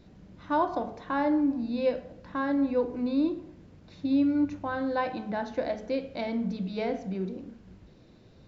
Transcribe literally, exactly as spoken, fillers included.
House of Tan Tan Yeok Nee Kim Chuan Light Industrial Estate and D B S Building